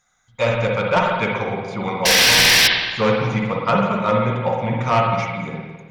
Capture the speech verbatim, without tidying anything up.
Erst der Verdacht der Korruption aufkommt, sollten Sie von Anfang an mit offenen Karten spielen.